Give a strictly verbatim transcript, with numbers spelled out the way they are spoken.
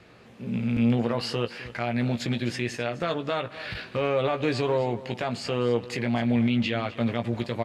Nu vreau să, ca nemulțumitul să iese la darul, dar la doi zero puteam să ținem mai mult mingea pentru că am făcut câteva